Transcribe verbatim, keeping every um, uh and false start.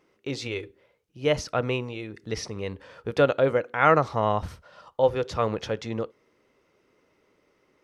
is you. Yes, I mean you listening in. We've done over an hour and a half of your time, which I do not